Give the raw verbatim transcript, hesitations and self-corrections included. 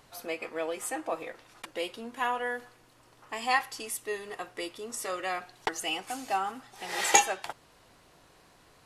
Let's make it really simple here. Baking powder, a half teaspoon of baking soda, xanthan gum, and this is a